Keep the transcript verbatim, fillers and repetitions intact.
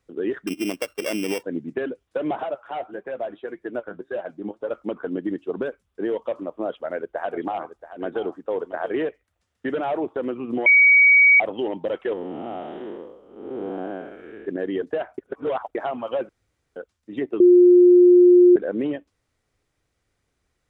يخدم في منطقه الامن الوطني بدال. تم حرق حافله تابعه لشركه النقل بالساحل بمخترق مدخل مدينه شربات اللي وقفنا اثناش معناها للتحري معهم، ما زالوا في طور التحريات. في بن عروس تم زوج مو... عرضوهم بركاوهم الناريه نتاعها اقتحام مغازي في جهه الامنيه